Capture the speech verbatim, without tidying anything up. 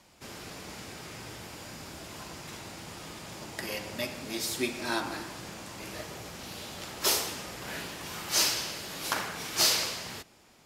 Okay, next is swing arm.